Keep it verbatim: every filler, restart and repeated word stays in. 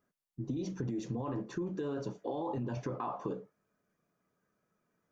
These produce more than two-thirds of all industrial output.